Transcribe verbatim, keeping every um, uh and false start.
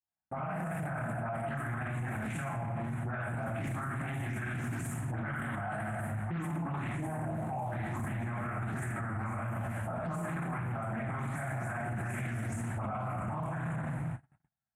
Well, I think uh, uh, everybody in the show that uh, people are making business with everybody. It was really formal quality for me, you know, to sit there and do it. Uh, something that would uh, make those kinds of accusations about a moment